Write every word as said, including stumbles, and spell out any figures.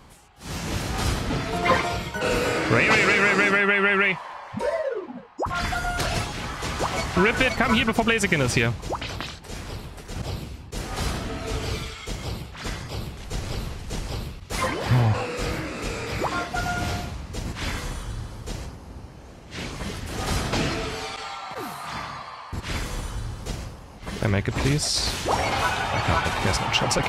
Ray, Ray, Ray, Ray, Ray, Ray, Ray, Ray, Ray. Rip it, komm hier, bevor Blaziken ist hier. I make it, please? I can't make it. There's no chance I